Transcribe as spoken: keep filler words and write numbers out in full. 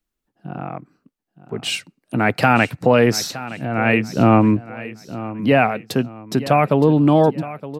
uh, which an iconic place. An iconic and place. I, um, and I, um, yeah, to to talk a little nor-